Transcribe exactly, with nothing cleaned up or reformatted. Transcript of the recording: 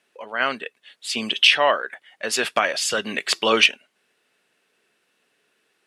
around it seemed charred as if by a sudden explosion.